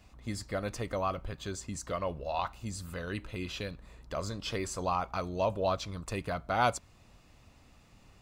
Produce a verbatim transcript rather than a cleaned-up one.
He's going to take a lot of pitches. He's going to walk. He's very patient, doesn't chase a lot. I love watching him take at bats.